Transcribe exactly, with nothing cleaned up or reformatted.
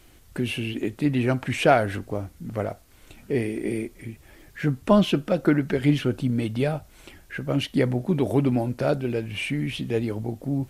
que c'était des gens plus sages, quoi. Voilà. Et, et, et je ne pense pas que le péril soit immédiat. Je pense qu'il y a beaucoup de rodomontades là-dessus, c'est-à-dire beaucoup